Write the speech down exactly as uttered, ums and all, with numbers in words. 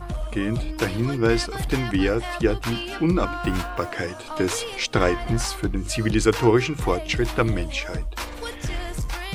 Der Hinweis auf den Wert, ja die Unabdingbarkeit des Streitens für den zivilisatorischen Fortschritt der Menschheit.